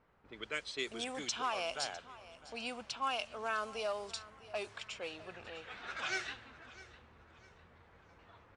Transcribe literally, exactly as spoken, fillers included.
With that, see, it was you would tie it. Bad. Well, you would tie it around the old oak tree, wouldn't you?